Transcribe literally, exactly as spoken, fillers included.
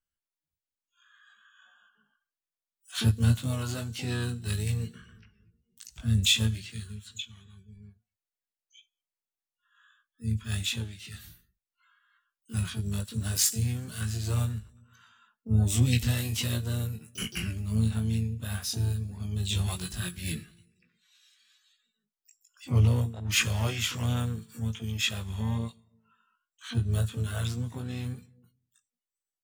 خدمتتون عرضم که در این پنج شبی که این پنج شبی که در خدمتتون هستیم عزیزان موضوعی تعیین کردن نام همین بحث مهم جهاد تبیین که حالا گوشه هایش رو هم ما تو این شبها خدمتتون عرض میکنیم